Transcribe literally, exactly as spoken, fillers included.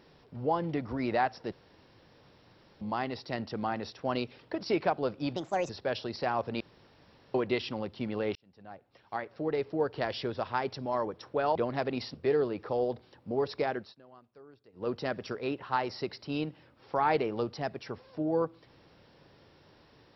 one degree. That's the minus ten to minus twenty. Could see a couple of evening flurries, especially south and east. No additional accumulation tonight. All right, four-day forecast shows a high tomorrow at twelve. Don't have any bitterly cold. More scattered snow on Thursday. Low temperature eight, high sixteen. Friday, low temperature four.